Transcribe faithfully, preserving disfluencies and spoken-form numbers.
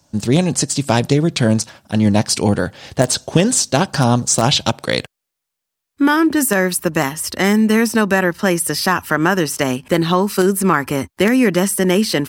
and three sixty-five day returns on your next order. That's quince.com slash upgrade. Mom deserves the best, and there's no better place to shop for Mother's Day than Whole Foods Market. They're your destination